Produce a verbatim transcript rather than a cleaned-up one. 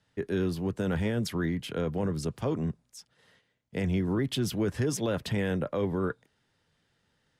is within a hand's reach of one of his opponents, and he reaches with his left hand over